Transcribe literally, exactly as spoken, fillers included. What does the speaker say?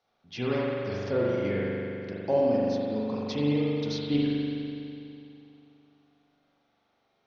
During the third year, the omens will continue to speak.